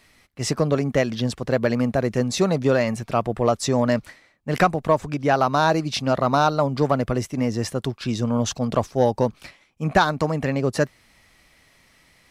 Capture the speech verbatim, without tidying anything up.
che secondo l'intelligence potrebbe alimentare tensioni e violenze tra la popolazione. Nel campo profughi di Al-Amari, vicino a Ramallah, un giovane palestinese è stato ucciso in uno scontro a fuoco. Intanto, mentre i negoziati